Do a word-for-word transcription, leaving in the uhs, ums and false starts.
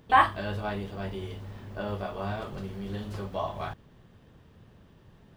ปะเออสบายดีสบายดีเออแบบว่าวันนี้มีเรื่องจะบอกว่ะ